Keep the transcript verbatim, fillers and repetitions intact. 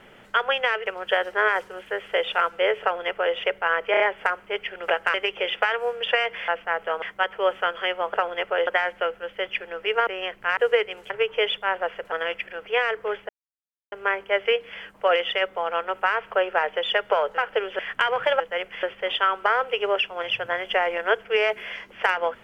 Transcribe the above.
اما این نوید مجددا از روز سه‌شنبه سامانه بارشی بعدی از سمت جنوب غرب کشورمون میشه و صدام و تو آسان‌های واقع سامانه بارشی در زاگرس جنوبی و به غرب بدیم به کشور و استان‌های جنوبی البرز مرکزی بارش باران و برف گاهی وزش باد. وقت روز اواخر داریم سه‌شنبه هم دیگه با شماری شدن جریانات روی سواحل